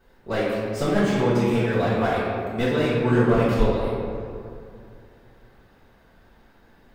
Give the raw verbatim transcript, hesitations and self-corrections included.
Like, sometimes you go into a game, you're like, right, mid lane, we're gonna run a kill lane.